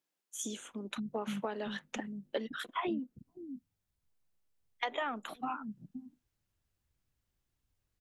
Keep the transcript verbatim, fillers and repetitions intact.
S'ils font trois fois leur, ta leur taille. Attends, trois.